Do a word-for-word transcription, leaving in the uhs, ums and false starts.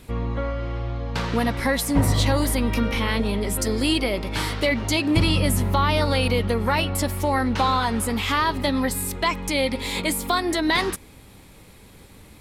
When a person's chosen companion is deleted, their dignity is violated. The right to form bonds and have them respected is fundamental.